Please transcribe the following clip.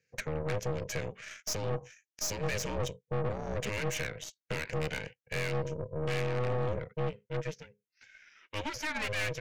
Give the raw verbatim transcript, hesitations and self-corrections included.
to resort to. So some methods or directions back in the day, and they are interesting. Well, let's talk about